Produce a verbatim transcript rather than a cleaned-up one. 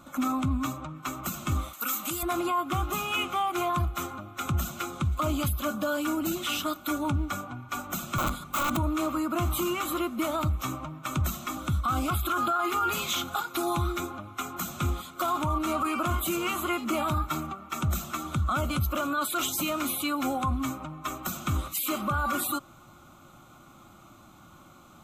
окном. Рубином ягоды горят, а я страдаю лишь о том, кого мне выбрать из ребят. А я страдаю лишь о том, кого мне выбрать из ребят. А ведь про нас уж всем селом все бабы с